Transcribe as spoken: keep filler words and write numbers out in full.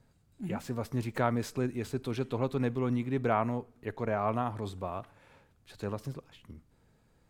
Já si vlastně říkám, jestli, jestli to, že tohle to nebylo nikdy bráno jako reálná hrozba, že to je vlastně zvláštní.